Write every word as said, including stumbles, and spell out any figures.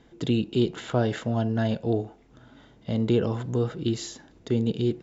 three eight five one nine O and date of birth is twenty eight